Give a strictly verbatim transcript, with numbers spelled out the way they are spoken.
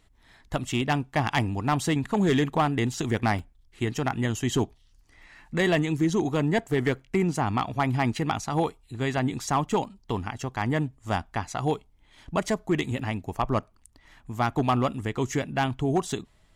thậm chí đăng cả ảnh một nam sinh không hề liên quan đến sự việc này, khiến cho nạn nhân suy sụp. Đây là những ví dụ gần nhất về việc tin giả mạo hoành hành trên mạng xã hội, gây ra những xáo trộn, tổn hại cho cá nhân và cả xã hội, bất chấp quy định hiện hành của pháp luật. Và cùng bàn luận về câu chuyện đang thu hút sự